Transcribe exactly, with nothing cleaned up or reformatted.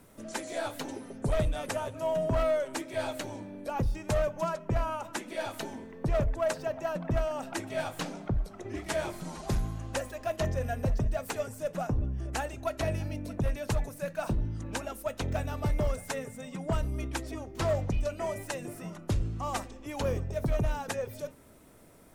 Be careful. When I got no word. Be careful. Gashile wada. Be careful. Jekwesha dada. Be careful. Be careful. Lesekanja tena nachita fyonsepa. Nalikuwa tell me to tell you so kuseka. Mula mfuatika na ma nonsense. You want me to chill bro with your nonsense. Ah, uh, iwe tefyo na be